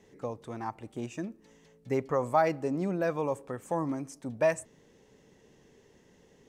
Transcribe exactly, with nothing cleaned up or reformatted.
to an application. They provide the new level of performance to best